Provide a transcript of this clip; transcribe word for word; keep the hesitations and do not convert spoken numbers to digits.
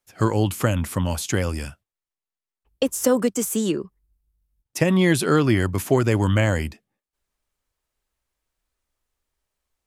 her old friend from Australia. It's so good to see you. Ten years earlier, before they were married,